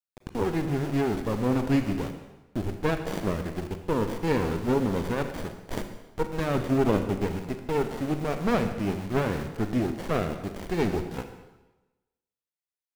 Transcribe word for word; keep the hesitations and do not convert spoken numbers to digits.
According to years by Mona Brigida, who had backslided in the third care in Romola's absence, but now drew it up again and declared she would not mind being dragged for dear child would stay with her.